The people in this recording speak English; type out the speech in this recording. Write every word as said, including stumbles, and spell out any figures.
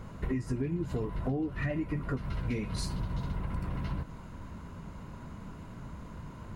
It is the venue for all Heineken Cup games.